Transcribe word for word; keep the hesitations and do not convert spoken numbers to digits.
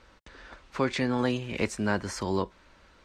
Fortunately, it's not a solo.